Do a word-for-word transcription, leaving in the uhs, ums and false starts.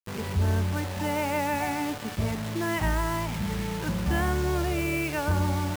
If love were there to catch my eye, but suddenly